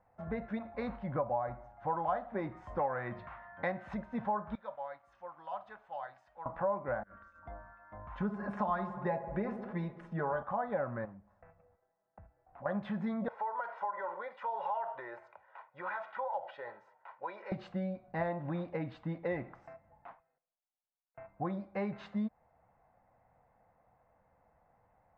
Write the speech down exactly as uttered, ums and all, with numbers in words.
between eight gigabytes for lightweight storage and sixty-four gigabytes for larger files or programs. Choose a size that best fits your requirements. When choosing the format for your virtual hard disk, you have two options, V H D and V H D X. V H D